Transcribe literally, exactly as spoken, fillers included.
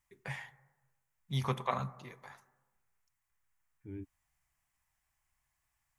いいことかなっていう。うん